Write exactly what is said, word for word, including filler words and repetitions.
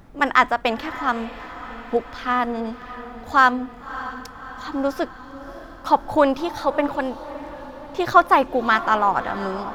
มันอาจจะเป็นแค่ความผูกพันความความรู้สึกขอบคุณที่เขาเป็นคนที่เข้าใจกูมาตลอดอะมึง